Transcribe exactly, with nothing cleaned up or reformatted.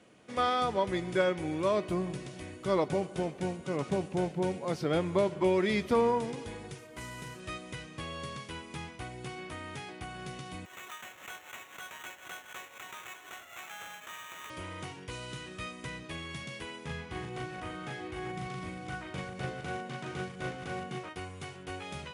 Máma minden mulatom, kalapom pom pom, kalapom pom pom, a szemembe borító.